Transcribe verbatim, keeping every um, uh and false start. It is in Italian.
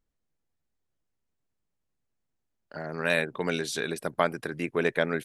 Ah, non è come le, le stampanti tre D, quelle che hanno il